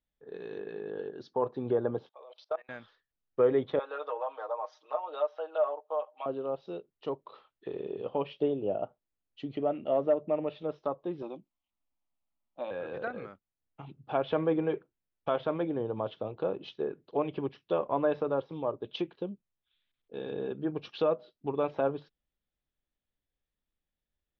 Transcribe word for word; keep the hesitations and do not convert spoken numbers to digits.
E, Sporting'i elemesi falan işte. Aynen. Böyle hikayeleri de olan bir adam aslında ama Galatasaray'la Avrupa macerası çok e, hoş değil ya. Çünkü ben Gazi Alkmaar maçını statta izledim. Neden E, mi? Perşembe günü Perşembe günüydü maç kanka. İşte on iki buçukta anayasa dersim vardı. Çıktım. E, bir buçuk saat buradan servis